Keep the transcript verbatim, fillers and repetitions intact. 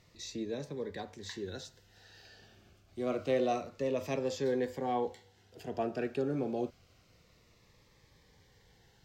síðast, það voru ekki allir síðast. Ég var að deila, deila ferðasögunni frá, frá Bandaríkjunum á móti